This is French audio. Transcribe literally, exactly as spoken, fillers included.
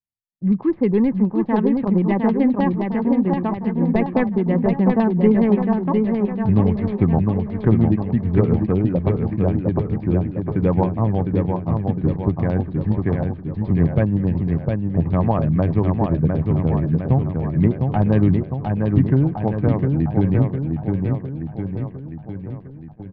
Du coup, ces données sont conservées sur des data centers de sorte de backup des data centers déjà existants. Non, justement, non, comme nous l'explique Zoll, la particularité de Pickle, c'est d'avoir inventé, d'avoir inventé un stockage différent, qui n'est pas numérique, n'est pas numérique, contrairement à la majorité des data centers existants, mais analogique. Pickle conserve les données, les données, les données, les données.